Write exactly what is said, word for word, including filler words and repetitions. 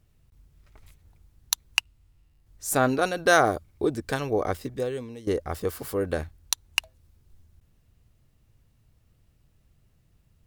Sanda ne da odi kan wo afi biara mu no ye afi foforo da.